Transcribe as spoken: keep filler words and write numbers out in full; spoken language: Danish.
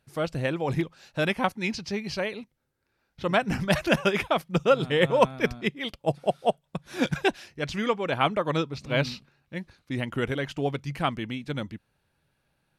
første halve år. Havde han ikke haft en eneste ting i salen? Så manden, manden havde ikke haft noget at lave nej, nej, nej. det helt år. Jeg tvivler på, at det er ham, der går ned med stress. Mm. Ikke? Fordi han kørte heller ikke store værdikampe i medierne.